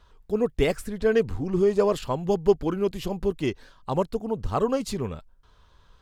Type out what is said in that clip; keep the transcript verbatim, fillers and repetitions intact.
কোনও ট্যাক্স রিটার্নে ভুল হয়ে যাওয়ার সম্ভাব্য পরিণতি সম্পর্কে আমার তো কোনও ধারণাই ছিল না!